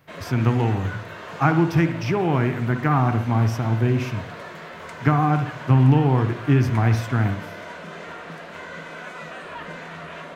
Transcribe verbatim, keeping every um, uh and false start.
in the Lord. I will take joy in the God of my salvation. God, the Lord, is my strength.